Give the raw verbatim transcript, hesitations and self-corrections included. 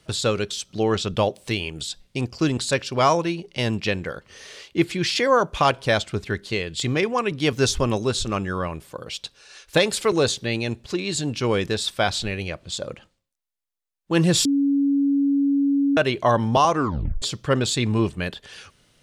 episode explores adult themes, including sexuality and gender. If you share our podcast with your kids, you may want to give this one a listen on your own first. Thanks for listening, and please enjoy this fascinating episode. When historians study our modern supremacy movement,